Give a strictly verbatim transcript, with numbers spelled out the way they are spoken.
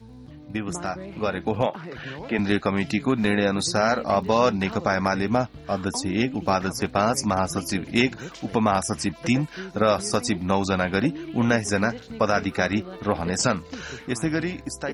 व्यवस्था गरेको हो। केन्द्रीय कमिटिको निर्णय अनुसार अब नेकपा एमालेमा अध्यक्ष एक, उपाध्यक्ष पाँच, महासचिव एक, उपमहासचिव तीन र सचिव नौ जना गरी उन्नाइस जना पदाधिकारी रहनेछन्। यसै गरी